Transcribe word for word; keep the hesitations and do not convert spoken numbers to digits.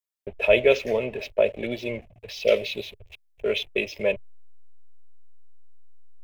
The Tigers won despite losing the services of first baseman